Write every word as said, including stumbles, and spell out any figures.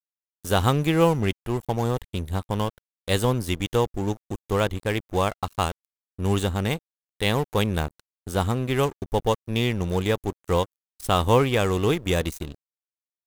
জাহাংগীৰৰ মৃত্যুৰ সময়ত সিংহাসনত এজন জীৱিত পুৰুষ উত্তৰাধিকাৰী পোৱাৰ আশাত নুৰজাহানে তেওঁৰ কন্যাক জাহাংগীৰৰ উপপত্নীৰ নোমলীয়া পুত্ৰ শ্বাহৰয়াৰলৈ বিয়া দিছিল।